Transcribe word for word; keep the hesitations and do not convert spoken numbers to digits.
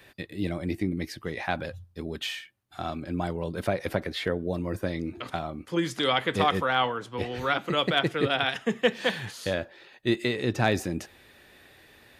you know, anything that makes a great habit, which um, in my world, if I if I could share one more thing. Um, Please do. I could talk it, for hours, but we'll wrap it up after that. Yeah, it, it, it ties into